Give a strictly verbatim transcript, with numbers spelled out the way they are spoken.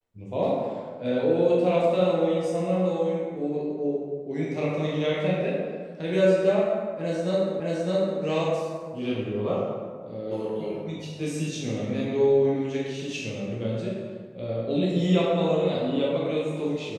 falan. Eee, o tarafta o insanlarla oyun o o oyun tarafına girerken de, hani, birazcık daha en azından en azından rahat girebiliyorlar. Eee, Doğru, hem doğru. oyunun kitlesi için önemli hem de o oyunu oynayacak kişi için önemli bence. Eee, onu iyi yapmaları, yani iyi yapmak biraz ustalık işi.